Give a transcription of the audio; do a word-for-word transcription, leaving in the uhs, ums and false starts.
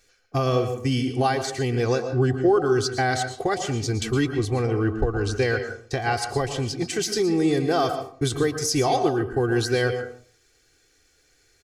of the live stream. They let reporters ask questions, and Tariq was one of the reporters there to ask questions. Interestingly enough, it was great to see all the reporters there.